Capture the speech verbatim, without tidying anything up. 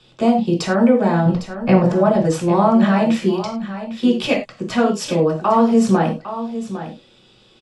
Then he turned around, and with one of his long hind feet, he kicked the toadstool with all his might.